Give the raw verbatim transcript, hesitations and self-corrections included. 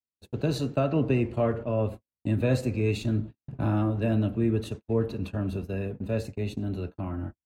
But this is, that'll be part of the investigation uh, then that we would support in terms of the investigation into the coroner.